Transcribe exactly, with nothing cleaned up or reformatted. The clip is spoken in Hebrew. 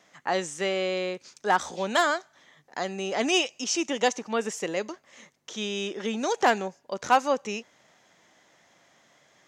אז uh, לאחרונה, אני, אני אישית הרגשתי כמו איזה סלב, כי ראיינו אותנו, אותך ואותי,